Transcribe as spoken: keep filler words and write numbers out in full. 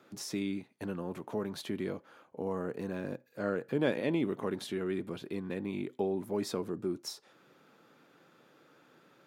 see in an old recording studio or in a or in a, any recording studio really, but in any old voiceover booths.